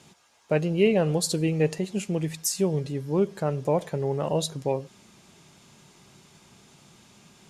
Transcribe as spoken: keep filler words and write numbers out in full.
Bei den Jägern musste wegen der technischen Modifizierung die Vulcan-Bordkanone ausgebaut werden.